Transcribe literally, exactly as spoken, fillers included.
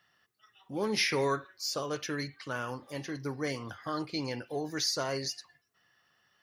One short, solitary clown entered the ring honking an oversized